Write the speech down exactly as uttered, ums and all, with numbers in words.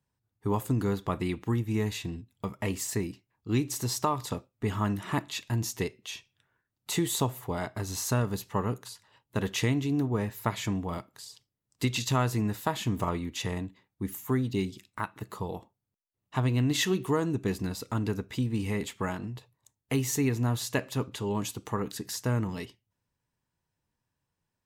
who often goes by the abbreviation of A C, leads the startup behind Hatch and Stitch, two software as a service products that are changing the way fashion works, digitizing the fashion value chain with three D at the core. Having initially grown the business under the P V H brand, A C has now stepped up to launch the products externally.